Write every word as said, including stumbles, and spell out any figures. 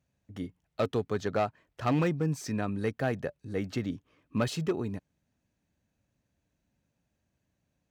ꯒꯤ ꯑꯇꯣꯞꯄ ꯖꯒꯥ ꯊꯥꯡꯃꯩꯕꯟ ꯁꯤꯅꯥꯝ ꯂꯩꯀꯥꯏꯗ ꯂꯩꯖꯔꯤ ꯃꯁꯤꯗ ꯑꯣꯏꯅ